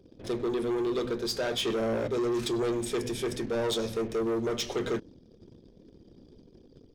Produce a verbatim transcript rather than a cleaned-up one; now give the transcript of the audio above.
I think when even when you look at the stat sheet, our ability to win fifty fifty balls, I think they were much quicker.